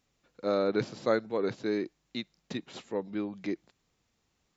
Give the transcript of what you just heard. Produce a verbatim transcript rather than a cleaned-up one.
uh there's a signboard that say eat tips from Bill-Gates